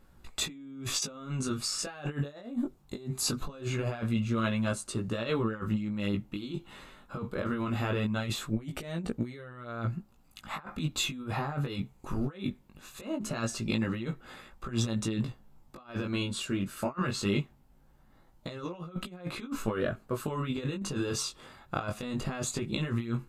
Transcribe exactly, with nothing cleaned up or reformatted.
to Sons of Saturday. It's a pleasure to have you joining us today, wherever you may be. Hope everyone had a nice weekend. We are uh, happy to have a great, fantastic interview presented by the Main Street Pharmacy. And a little hokey haiku for you before we get into this uh, fantastic interview